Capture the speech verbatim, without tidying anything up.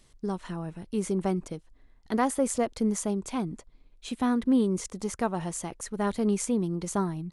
Love, however, is inventive, and as they slept in the same tent, she found means to discover her sex without any seeming design.